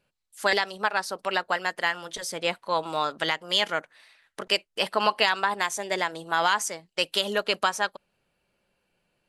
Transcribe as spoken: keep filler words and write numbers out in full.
Fue la misma razón por la cual me atraen muchas series como Black Mirror, porque es como que ambas nacen de la misma base, de qué es lo que pasa